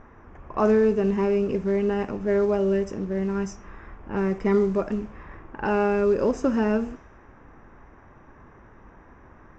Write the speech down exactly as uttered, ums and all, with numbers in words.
other than having a very nice, very well lit and very nice uh, camera button. Uh, we also have